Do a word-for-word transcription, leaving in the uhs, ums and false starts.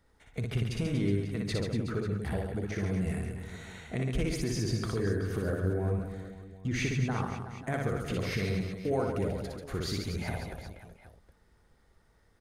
and continued until he couldn't help but join in. And in case this isn't clear for everyone, you should not ever feel shame or guilt for seeking help.